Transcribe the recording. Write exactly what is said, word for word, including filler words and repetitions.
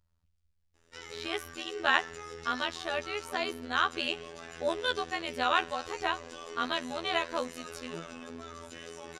শেষ তিনবার আমার শার্টের সাইজ না পেয়ে অন্য দোকানে যাওয়ার কথাটা আমার মনে রাখা উচিত ছিল।